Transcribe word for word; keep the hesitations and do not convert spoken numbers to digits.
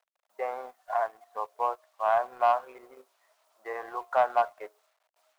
and support primarily the local market.